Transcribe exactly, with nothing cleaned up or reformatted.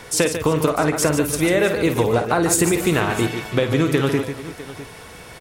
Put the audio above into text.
set contro Alexander Zverev e vola alle semifinali. Benvenuti a Noti